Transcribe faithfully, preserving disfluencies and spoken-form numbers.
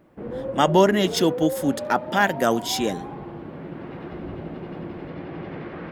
Maborne chopo fut apar gi auchiel.